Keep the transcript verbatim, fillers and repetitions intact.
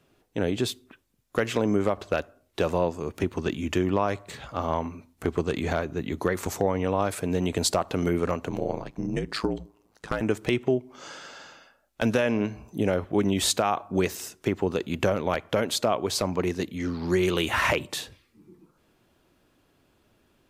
you know, you just gradually move up to that devolve of people that you do like, um, people that you had that you're grateful for in your life, and then you can start to move it onto more like neutral kind of people. And then, you know, when you start with people that you don't like, don't start with somebody that you really hate.